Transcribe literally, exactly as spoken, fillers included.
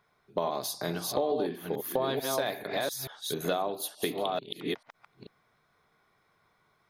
Pause and hold it for five seconds without speaking.